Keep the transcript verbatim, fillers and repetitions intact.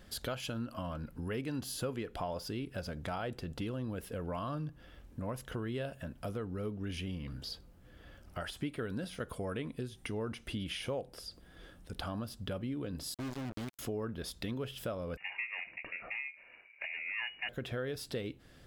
Discussion on Reagan's Soviet policy as a guide to dealing with Iran, North Korea, and other rogue regimes. Our speaker in this recording is George P. Shultz, the Thomas W. and Susan B. Ford Distinguished Fellow, Secretary of State,